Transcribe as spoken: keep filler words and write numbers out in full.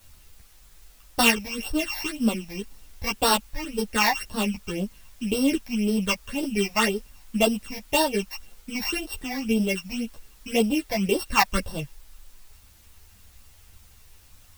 ਪਾਰਦੇਸ਼ੀਆ ਸ਼ਿਵ ਮੰਦਿਰ ਪ੍ਰਤਾਪਪੁਰ ਵਿਕਾਸ ਖੰਡ ਤੋਂ ਡੇਢ ਕਿੱਲੇ ਦੱਖਣ ਦੇ ਵੱਲ ਬੰਛੋਟਾ ਵਿੱਚ ਮਿਸ਼ਨ ਸਕੂਲ ਦੇ ਨਜ਼ਦੀਕ ਨਦੀ ਕੰਢੇ ਸਥਾਪਿਤ ਹੈ।